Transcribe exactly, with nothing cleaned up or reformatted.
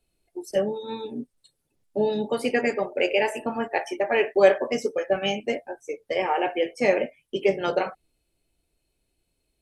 Puse un, un cosito que compré que era así como escarchita para el cuerpo, que supuestamente así te dejaba la piel chévere y que no